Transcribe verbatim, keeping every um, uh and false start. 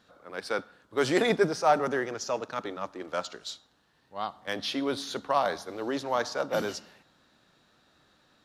And I said, because you need to decide whether you're going to sell the company, not the investors. Wow. And she was surprised. And the reason why I said that is